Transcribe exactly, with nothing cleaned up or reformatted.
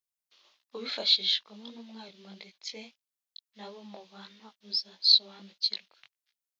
ubifashijwemo n'umwarimu ndetse n'abo mubana uzasobanukirwa